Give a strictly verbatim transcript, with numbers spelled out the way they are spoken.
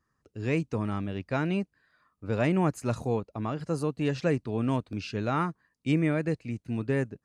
רייטון האמריקנית, וראינו הצלחות. המערכת הזאת יש לה יתרונות משלה, היא מיועדת להתמודד